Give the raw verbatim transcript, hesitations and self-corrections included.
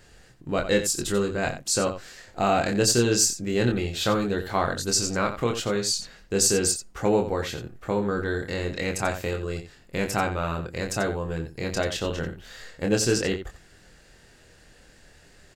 what it's it's really bad. So, uh, and this is the enemy showing their cards. This is not pro-choice. This is pro-abortion, pro-murder, and anti-family, anti-mom, anti-woman, anti-children. And this is a